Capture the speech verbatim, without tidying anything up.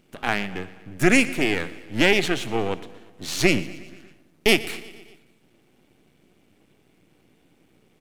het einde. Drie keer Jezus' woord, zie, ik